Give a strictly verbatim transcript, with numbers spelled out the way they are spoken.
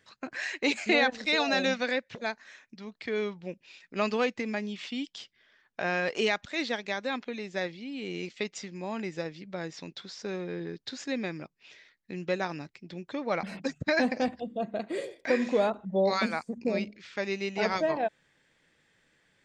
Et Ouais, c'est après, ça. on a le vrai plat. Donc, euh, bon, l'endroit était magnifique. Euh, et après, j'ai regardé un peu les avis et effectivement, les avis, bah, ils sont tous, euh, tous les mêmes là. Une belle arnaque. Donc, euh, voilà. Comme quoi, bon. Voilà. Oui, il fallait les lire avant. Après,